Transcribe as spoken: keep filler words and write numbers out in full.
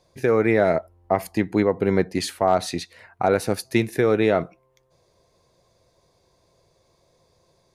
η θεωρία αυτή που είπα πριν με τις φάσεις, αλλά σε αυτήν την θεωρία